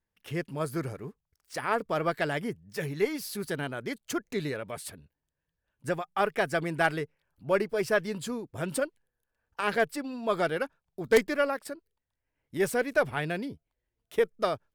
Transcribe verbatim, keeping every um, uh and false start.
खेत मजदुरहरू चाडपर्वका लागि जहिल्यै सूचना नदिई छुट्टी लिएर बस्छन्। जब अर्का जमिनदारले बढी पैसा दिन्छु भन्छन्, आँखा चिम्म गरेर उतैतिर लाग्छन्। यसरी त भएन नि! खेत त